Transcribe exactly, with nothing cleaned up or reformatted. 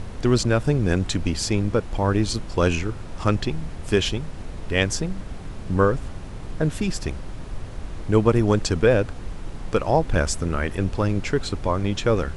There was nothing then to be seen but parties of pleasure, hunting, fishing, dancing, mirth, and feasting. Nobody went to bed, but all passed the night in playing tricks upon each other.